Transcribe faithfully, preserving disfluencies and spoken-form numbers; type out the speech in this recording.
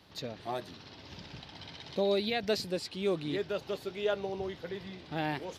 अच्छा हाँ जी। तो ये दस दस की होगी, ये दस दस की या नौ नौ की खड़ी जी। हाँ।